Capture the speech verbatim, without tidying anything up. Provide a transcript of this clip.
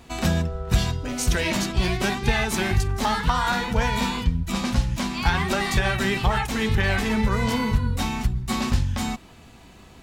Make straight in the desert a highway, and let every heart prepare him room.